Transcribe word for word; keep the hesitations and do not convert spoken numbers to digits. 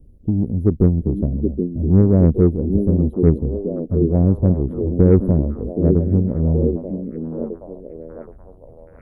He is a dangerous animal, a near relative of the famous grizzly, and wise hunters are very fond of letting him alone.